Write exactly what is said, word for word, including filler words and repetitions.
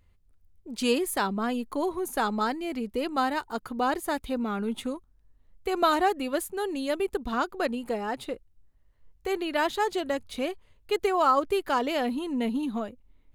જે સામયિકો હું સામાન્ય રીતે મારા અખબાર સાથે માણું છું, તે મારા દિવસનો નિયમિત ભાગ બની ગયા છે. તે નિરાશાજનક છે કે તેઓ આવતીકાલે અહીં નહીં હોય.